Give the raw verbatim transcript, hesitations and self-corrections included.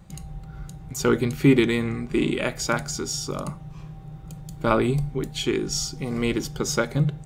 So we can feed it in the x-axis uh, value, which is in meters per second.